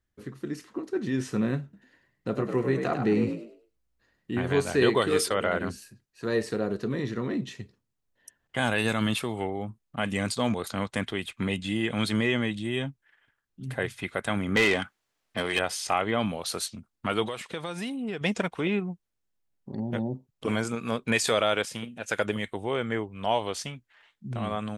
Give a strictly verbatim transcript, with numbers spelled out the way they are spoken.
Eu fico feliz por conta disso, né? Dá Dá pra pra aproveitar aproveitar bem. bem. E É verdade, eu você, que gosto desse horário. horários? Você vai esse horário também, geralmente? Cara, geralmente eu vou ali antes do almoço, então eu tento ir tipo meio-dia, onze e meia, meio-dia, que aí Uhum. fico até uma e meia, eu já saio e almoço assim. Mas eu gosto porque é vazio, é bem tranquilo. É, Uhum. pelo menos no- nesse horário assim, essa academia que eu vou é meio nova assim, então ela Hum. não,